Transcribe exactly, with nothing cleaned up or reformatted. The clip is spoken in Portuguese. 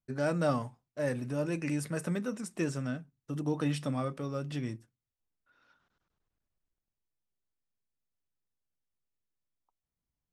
Ah, não. É, ele deu alegria, mas também deu tristeza, né? Todo gol que a gente tomava é pelo lado direito.